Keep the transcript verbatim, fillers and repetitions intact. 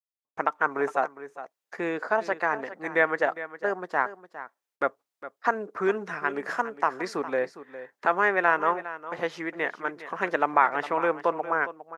พนักงานบริษัทคือข้าราชการเนี่ยเงินเดือนมันจะเริ่มมาจากแบบแบบขั้นพื้นฐานหรือขั้นต่ำที่สุดเลยทำให้เวลาน้องไปใช้ชีวิตเนี่ยมันค่อนข้างจะลำบากในช่วงเริ่มต้นมากๆ